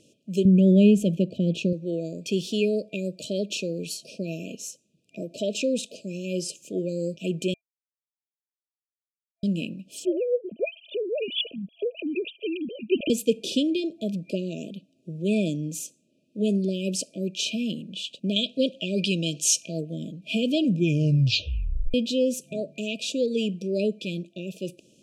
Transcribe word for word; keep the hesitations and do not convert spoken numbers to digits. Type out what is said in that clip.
the noise of the culture war, to hear our culture's cries, our culture's cries for identity, longing. As the kingdom of God wins when lives are changed, not when arguments are won. Heaven wins. Bridges are actually broken off of